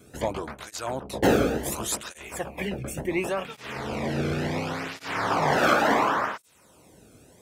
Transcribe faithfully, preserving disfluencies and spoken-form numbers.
Vendôme présente Frustré. Ça te plaît d'exciter les uns?